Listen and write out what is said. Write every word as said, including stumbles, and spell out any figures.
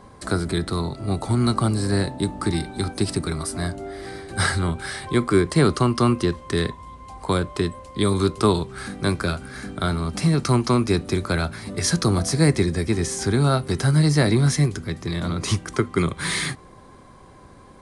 近づけるともうこんな感じでゆっくり寄ってきてくれますね。あのよく手をトントンってやってこうやって呼ぶとなんかあの手をトントンってやってるから餌と間違えてるだけです、それはベタ慣れじゃありませんとか言ってね、あの TikTok の